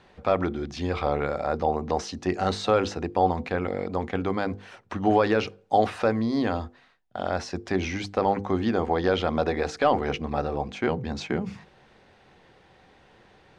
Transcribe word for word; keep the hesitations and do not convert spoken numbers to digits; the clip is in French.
Capable de dire, euh, d'en, d'en citer un seul, ça dépend dans quel, dans quel domaine. Le plus beau voyage en famille, euh, c'était juste avant le Covid, un voyage à Madagascar, un voyage nomade aventure, bien sûr.